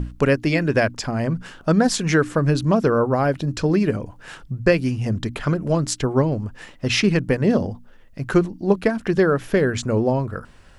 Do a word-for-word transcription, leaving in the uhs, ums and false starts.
But at the end of that time, a messenger from his mother arrived in Toledo, begging him to come at once to Rome, as she had been ill, and could look after their affairs no longer.